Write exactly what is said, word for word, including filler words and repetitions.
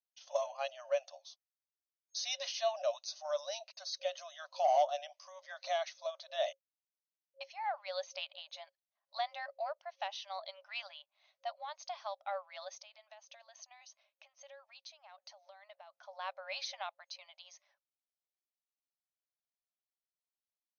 flow on your rentals. See the show notes for a link to schedule your call and improve your cash flow today. If you're a real estate agent, lender, or professional in Greeley that wants to help our real estate investor listeners, consider reaching out to learn about collaboration opportunities